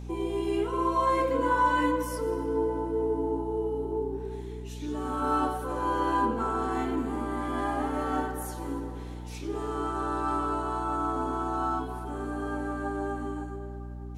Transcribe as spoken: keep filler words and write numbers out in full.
die Äuglein zu, schlafe mein Herzchen, schlafe.